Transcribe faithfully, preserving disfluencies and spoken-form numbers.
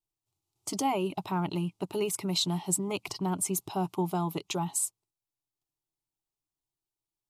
Today, apparently, the police commissioner has nicked Nancy's purple velvet dress.